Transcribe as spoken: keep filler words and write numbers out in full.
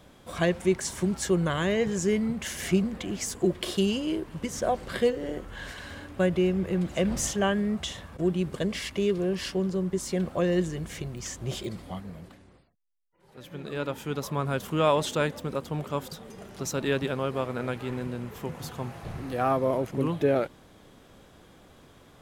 Halbwegs funktional sind, finde ich es okay bis April. Bei dem im Emsland, wo die Brennstäbe schon so ein bisschen oll sind, finde ich es nicht in Ordnung. Ich bin eher dafür, dass man halt früher aussteigt mit Atomkraft, dass halt eher die erneuerbaren Energien in den Fokus kommen. Ja, aber aufgrund der